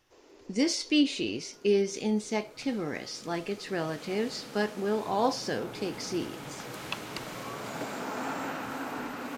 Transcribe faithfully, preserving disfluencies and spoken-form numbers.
This species is insectivorous like its relatives, but will also take seeds.